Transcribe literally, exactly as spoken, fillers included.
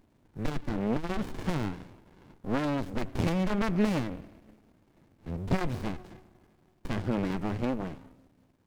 that the Most High rules the kingdom of men and gives it to whomever he will.